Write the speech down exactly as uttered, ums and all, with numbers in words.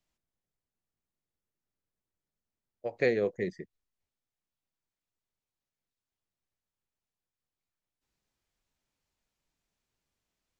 Ok, ok, sí.